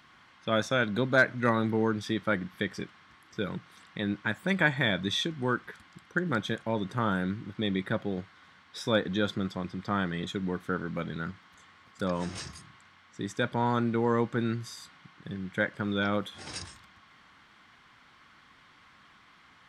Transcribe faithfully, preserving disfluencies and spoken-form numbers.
So I decided to go back to the drawing board and see if I could fix it. So, and I think I have. This should work pretty much all the time, with maybe a couple slight adjustments on some timing. It should work for everybody now. So, so you step on, door opens, and the track comes out.